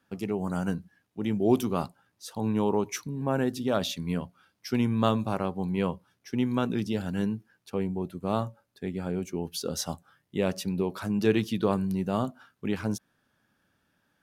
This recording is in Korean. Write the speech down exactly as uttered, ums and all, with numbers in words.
하기를 원하는 우리 모두가 성령으로 충만해지게 하시며 주님만 바라보며 주님만 의지하는 저희 모두가 되게 하여 주옵소서. 이 아침도 간절히 기도합니다. 우리 한